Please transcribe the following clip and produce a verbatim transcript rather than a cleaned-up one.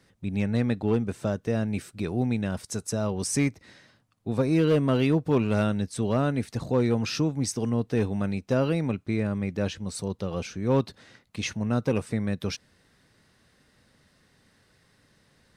בנייני מגורים בפאתיה נפגעו מן ההפצצה הרוסית, ובעיר מריופול הנצורה נפתחו היום שוב מסדרונות הומניטריים על פי המידע שמוסרות הרשויות, כ-שמונת אלפים תושבים.